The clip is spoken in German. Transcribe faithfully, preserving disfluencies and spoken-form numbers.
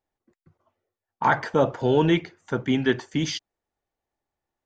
Aquaponik verbindet Fisch